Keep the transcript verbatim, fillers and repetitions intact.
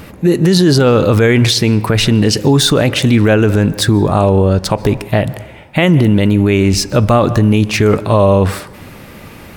This is a, a very interesting question. It's also actually relevant to our topic at hand in many ways, about the nature of